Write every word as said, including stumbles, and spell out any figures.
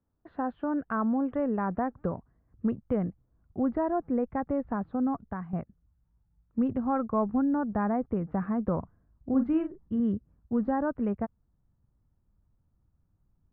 ᱥᱟᱥᱚᱱ ᱟᱢᱚᱞ ᱨᱮ ᱞᱟᱫᱟᱠᱷ ᱫᱚ ᱢᱤᱫᱴᱟᱝ ᱩᱡᱟᱨᱚᱛ ᱞᱮᱠᱟᱛᱮ ᱥᱟᱥᱚᱱᱚᱜ ᱛᱟᱦᱮᱸᱫ, ᱢᱤᱫᱦᱚᱲ ᱜᱚᱵᱷᱚᱨᱱᱚᱨ ᱫᱟᱨᱟᱭᱛᱮ ᱡᱟᱦᱟᱸᱭ ᱫᱚ ᱩᱡᱤᱨᱼ ᱤ ᱩᱡᱟᱨᱚᱛ ᱞᱮᱠᱟᱛᱮ